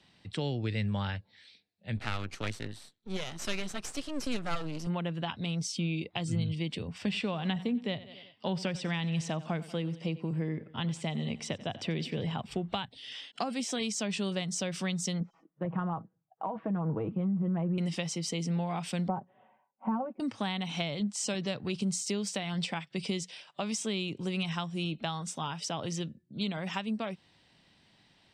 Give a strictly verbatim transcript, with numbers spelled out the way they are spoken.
It's all within my empowered choices. Yeah. So I guess like sticking to your values and whatever that means to you as an mm. individual, for sure. And I think that also surrounding yourself hopefully with people who understand and accept that too is really helpful. But obviously social events, so for instance, they come up often on weekends and maybe in the festive season more often, but how we can plan ahead so that we can still stay on track, because obviously living a healthy, balanced lifestyle is a, you know, having both